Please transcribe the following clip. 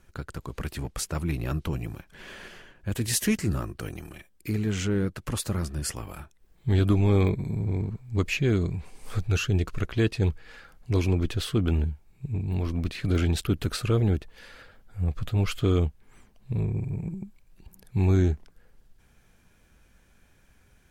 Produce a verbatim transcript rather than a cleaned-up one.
как такое противопоставление, антонимы. Это действительно антонимы? Или же это просто разные слова? Я думаю, вообще отношение к проклятиям должно быть особенным. Может быть, их даже не стоит так сравнивать, потому что мы